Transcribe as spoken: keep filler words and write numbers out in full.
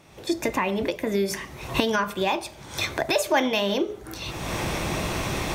just a tiny bit because it was hanging off the edge. But this one name